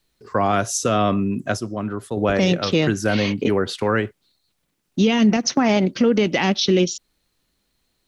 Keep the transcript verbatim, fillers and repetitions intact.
across um, as a wonderful way Thank of you. presenting your story. Yeah, and that's why I included actually